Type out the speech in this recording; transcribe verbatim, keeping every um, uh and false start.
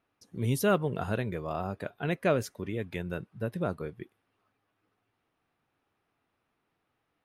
މިހިސާބުން އަހަރެންގެ ވާހަކަ އަނެއްކާވެސް ކުރިއަށް ގެންދަން ދަތިވާ ގޮތްވި